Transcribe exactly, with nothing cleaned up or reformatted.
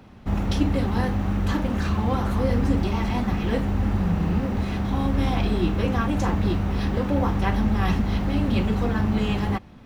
คิดเดี๋ยวว่าถ้าเป็นเขาอ่ะเขาจะรู้สึกแย่แค่ไหนเลยพ่อแม่อีกได้งานที่จัดอีกแล้วประวัติการทำงานไม่เห็นเป็นคนลังเลขนาด